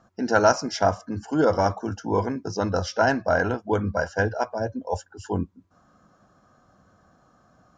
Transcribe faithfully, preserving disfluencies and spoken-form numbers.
Hinterlassenschaften früherer Kulturen, besonders Steinbeile, wurden bei Feldarbeiten oft gefunden.